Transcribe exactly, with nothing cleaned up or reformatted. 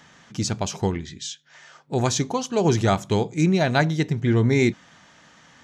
απασχόλησης. Ο βασικός λόγος για αυτό είναι η ανάγκη για την πληρωμή